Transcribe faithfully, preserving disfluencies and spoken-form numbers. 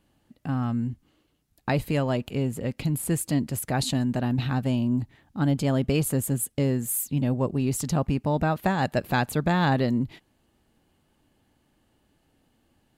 um, I feel like is a consistent discussion that I'm having on a daily basis is, is, you know, what we used to tell people about fat, that fats are bad. And